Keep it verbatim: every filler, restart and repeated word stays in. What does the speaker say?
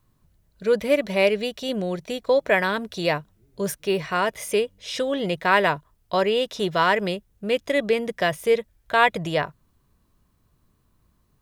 रुधिर भैरवी की मूर्ति को प्रणाम किया, उसके हाथ से शूल निकाला, और एक ही वार में, मित्रबिंद का सिर, काट दिया